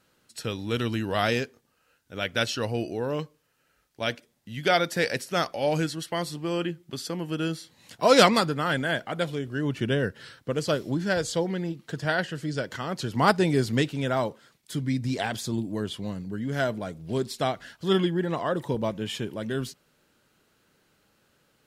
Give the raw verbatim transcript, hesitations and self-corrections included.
to literally riot, and like that's your whole aura, like you got to take, it's not all his responsibility, but some of it is. Oh yeah, I'm not denying that. I definitely agree with you there. But it's like we've had so many catastrophes at concerts. My thing is making it out to be the absolute worst one, where you have like Woodstock. I was literally reading an article about this shit. Like there's